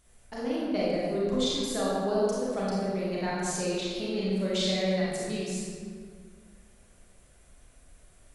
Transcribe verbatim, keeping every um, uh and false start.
Elaine Beger, who had pushed himself well to the front of the ring about the stage, came in for a share in Nat's abuse.